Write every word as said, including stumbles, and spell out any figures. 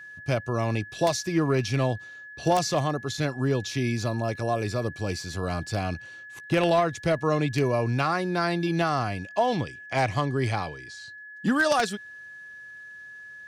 pepperoni plus the original plus one hundred percent real cheese, unlike a lot of these other places around town. Get a large pepperoni duo, nine ninety-nine, only at Hungry Howie's. You realize we